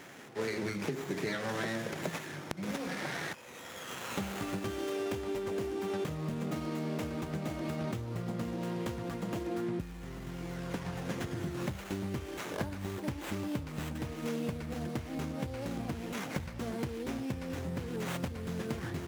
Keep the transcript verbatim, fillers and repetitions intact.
We, we kissed the cameraman.